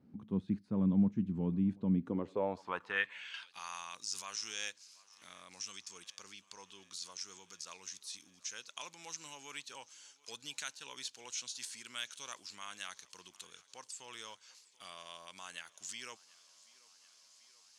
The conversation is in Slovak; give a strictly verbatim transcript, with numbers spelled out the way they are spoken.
kto si chce len omočiť vody v tom e-commerceovom svete a zvažuje možno vytvoriť prvý produkt, zvažuje vôbec založiť si účet, alebo môžeme hovoriť o podnikateľovi spoločnosti, firme, ktorá už má nejaké produktové portfólio, má nejakú výrobu.